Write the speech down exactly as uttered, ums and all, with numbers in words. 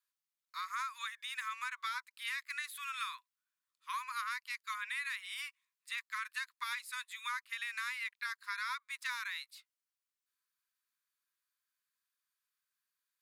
अहाँ ओहि दिन हमर बात किएक नहीं सुनलौ? हम अहाँ के कहने रही जे कर्जक पाई सँ जुआ खेलेनाइ एकटा खराब विचार अछि।